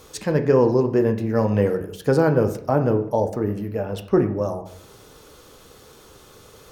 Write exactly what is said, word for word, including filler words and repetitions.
Let's kind of go a little bit into your own narratives, because I know I know all three of you guys pretty well.